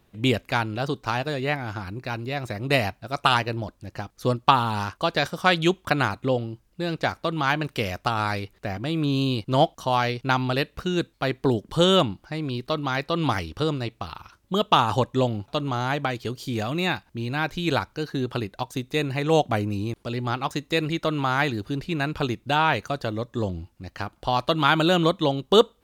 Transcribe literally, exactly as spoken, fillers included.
เบียดกันแล้วสุดท้ายก็จะแย่งอาหารกันแย่งแสงแดดแล้วก็ตายกันหมดนะครับส่วนป่าก็จะค่อยๆยุบขนาดลงเนื่องจากต้นไม้มันแก่ตายแต่ไม่มีนกคอยนำเมล็ดพืชไปปลูกเพิ่มให้มีต้นไม้ต้นใหม่เพิ่มในป่าเมื่อป่าหดลงต้นไม้ใบเขียวๆเนี่ยมีหน้าที่หลักก็คือผลิตออกซิเจนให้โลกใบนี้ปริมาณออกซิเจนที่ต้นไม้หรือพื้นที่นั้นผลิตได้ก็จะลดลงนะครับพอต้นไม้มันเริ่มลดลงปุ๊บ